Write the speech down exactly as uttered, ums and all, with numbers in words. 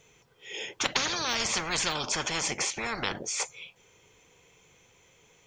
To analyze the results of his experiments,